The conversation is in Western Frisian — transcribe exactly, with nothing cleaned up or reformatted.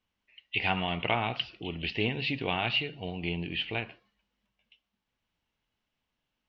Ik ha mei him praat oer de besteande sitewaasje oangeande ús flat.